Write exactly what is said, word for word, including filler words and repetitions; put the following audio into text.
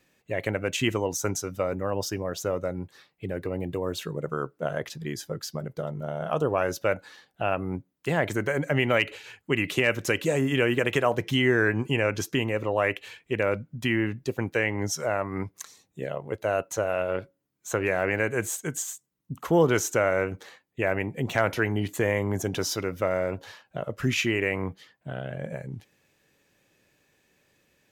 yeah, kind of achieve a little sense of uh, normalcy more so than, you know, going indoors for whatever uh, activities folks might have done uh, otherwise. But um, yeah, because I mean, like when you camp, it's like, yeah, you know, you got to get all the gear and, you know, just being able to like, you know, do different things, um, you know, with that. Uh, so, yeah, I mean, it, it's it's cool just, uh, yeah, I mean, encountering new things and just sort of uh, appreciating uh, and